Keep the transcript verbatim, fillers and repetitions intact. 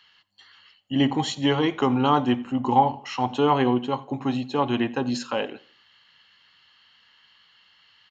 Il est considéré comme l'un des plus grands chanteurs et auteurs-compositeurs de l'État d'Israël.